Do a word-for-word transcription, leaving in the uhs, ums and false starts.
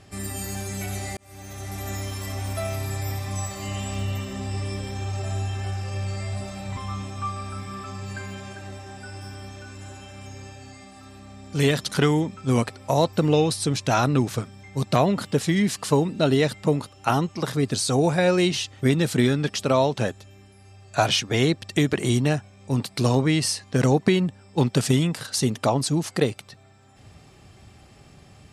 Die Lichtcrew schaut atemlos zum Stern rauf, wo dank der fünf gefundenen Lichtpunkte endlich wieder so hell ist, wie er früher gestrahlt hat. Er schwebt über ihnen und die Lois, der Robin und der Fink sind ganz aufgeregt.